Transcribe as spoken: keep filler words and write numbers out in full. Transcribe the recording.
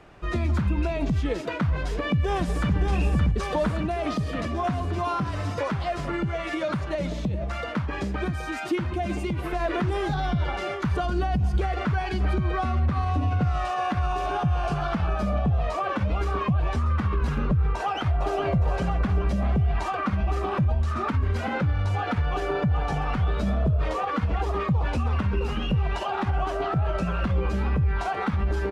Things to mention. This, this is for the nation, worldwide, and for every radio station. This is T K Z family, so let's get ready to rumble.